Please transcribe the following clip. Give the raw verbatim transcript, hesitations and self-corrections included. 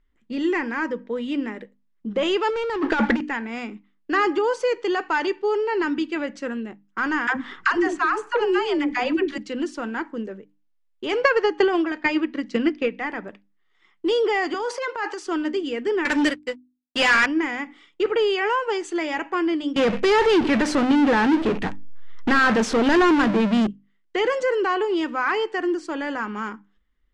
இல்லைன்னா அது பொய்யினாரு. தெய்வமே நமக்கு அப்படித்தானே. நான் ஜோசியத்துல பரிபூர்ண நம்பிக்கை வச்சிருந்தேன். ஆனா அந்த சாஸ்திரம் தான் என்னை கைவிட்டுருச்சுன்னு சொன்னா குந்தவை. எந்த விதத்துல உங்களை கைவிட்டுருச்சுன்னு கேட்டார் அவர். நீங்க ஜோசியம் பார்த்து சொன்னது எது நடந்திருக்கு? என் அண்ணன் இப்படி இளம் வயசுல இறப்பான்னு நீங்க எப்பயாவது என்கிட்ட சொன்னீங்களான்னு கேட்டா. நான் அதை சொல்லலாமா தேவி? தெரிஞ்சிருந்தாலும் என் வாயை திறந்து சொல்லலாமா?